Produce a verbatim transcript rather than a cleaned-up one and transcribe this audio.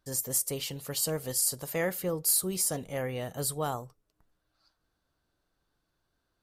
uses this station for service to the Fairfield-Suisun area as well.